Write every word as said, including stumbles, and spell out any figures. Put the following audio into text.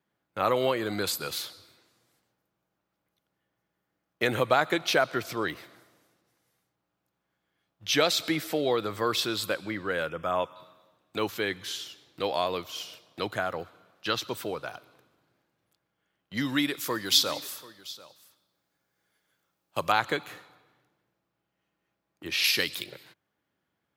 Now, I don't want you to miss this. In Habakkuk chapter three, just before the verses that we read about no figs, no olives, no cattle, just before that, you read it for yourself. Habakkuk is shaking.